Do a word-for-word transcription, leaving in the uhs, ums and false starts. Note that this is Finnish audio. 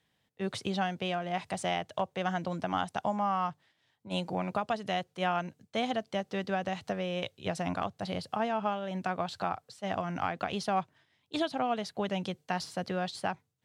yksi isoimpia oli ehkä se, että oppi vähän tuntemaan sitä omaa niin kuin kapasiteettiaan tehdä tiettyjä työtehtäviä ja sen kautta siis ajanhallinta, koska se on aika iso, isossa roolissa kuitenkin tässä työssä.